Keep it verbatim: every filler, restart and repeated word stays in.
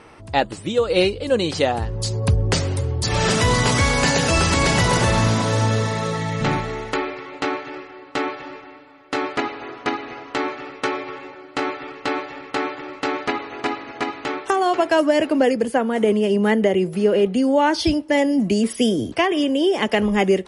at V O A Indonesia. Apa kabar? Kembali bersama Dania Iman dari V O A di Washington D C. Kali ini akan menghadirkan